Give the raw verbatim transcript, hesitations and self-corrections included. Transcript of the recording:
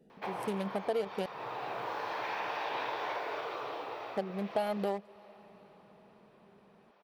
Sí, me encantaría que está alimentando.